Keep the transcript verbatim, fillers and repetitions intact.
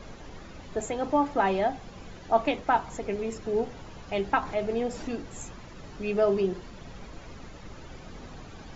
the Singapore Flyer, Orchid Park Secondary School, and Park Avenue Suites River Wing.